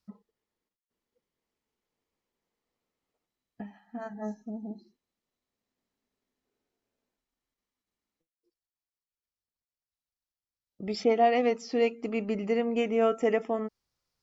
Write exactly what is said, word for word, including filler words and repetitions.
Hı hı hı hı. Bir şeyler evet sürekli bir bildirim geliyor telefonuna.